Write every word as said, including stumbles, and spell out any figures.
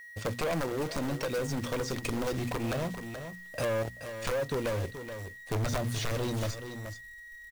فبتبقى مضغوط ان انت لازم تخلص الكميه دي كلها آه في وقت قليل، في مثلا في شهرين مثلا.